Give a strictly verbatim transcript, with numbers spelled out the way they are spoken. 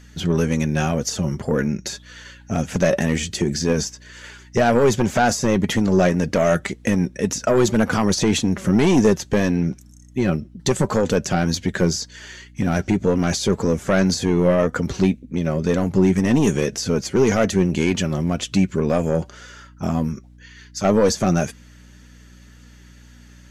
as we're living in now, it's so important uh, for that energy to exist. Yeah, I've always been fascinated between the light and the dark, and it's always been a conversation for me that's been, you know, difficult at times because, you know, I have people in my circle of friends who are complete, you know, they don't believe in any of it. So it's really hard to engage on a much deeper level. Um, so I've always found that